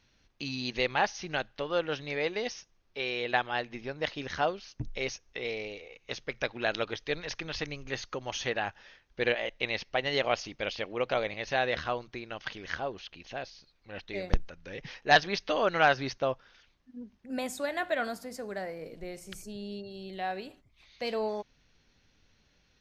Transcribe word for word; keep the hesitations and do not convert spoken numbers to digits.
Y demás, sino a todos los niveles, eh, la maldición de Hill House es eh, espectacular. La cuestión es que no sé en inglés cómo será, pero eh, en España llegó así, pero seguro que en inglés será The Haunting of Hill House, quizás. Me lo estoy Sí. inventando, ¿eh? ¿La has visto o no la has visto? Me suena, pero no estoy segura de, de si sí la vi. Pero